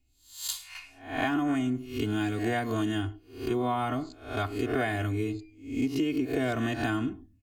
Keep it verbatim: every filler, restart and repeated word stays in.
Dano weng kingalogi agonya ki woro dok kitwerogi gitye ki kero me tam